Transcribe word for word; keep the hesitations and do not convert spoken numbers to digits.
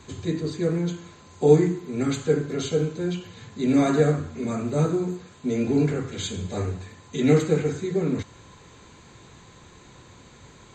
instituciones hoy no estén presentes y no haya mandado ningún representante y no esté recibo en nuestra